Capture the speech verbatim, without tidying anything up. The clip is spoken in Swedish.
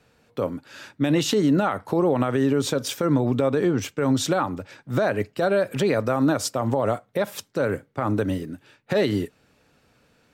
Men i Kina, coronavirusets förmodade ursprungsland, verkar det redan nästan vara efter pandemin. Hej!